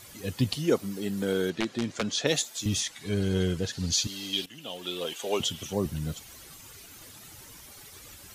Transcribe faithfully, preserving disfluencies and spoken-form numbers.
Ja, det giver dem en, øh, det, det er en fantastisk, øh, hvad skal man sige, lynafleder i forhold til befolkningen.